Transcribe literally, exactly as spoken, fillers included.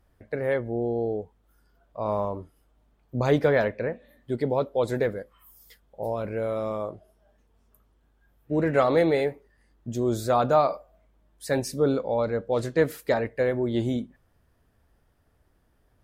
character है वो आ, भाई का कैरेक्टर है जो कि बहुत पॉजिटिव है, और आ, पूरे ड्रामे में जो ज़्यादा सेंसिबल और पॉजिटिव कैरेक्टर है वो यही